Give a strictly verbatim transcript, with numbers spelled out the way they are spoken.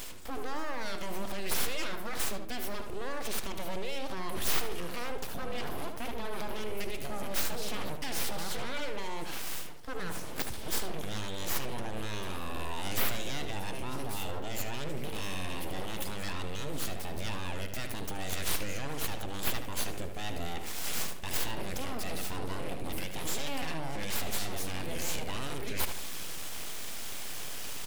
Comment avez-vous réussi à voir ce développement jusqu'à devenir au sein du R A M première groupe dans le domaine médico-social et social? Comment au sein du R A M, c'est vraiment essayer de répondre aux jeunes de notre environnement, c'est-à-dire lutter contre les exclusions. Ça a commencé par s'occuper des personnes qui étaient dépendantes de produits toxiques, puis c'était de maladies sida.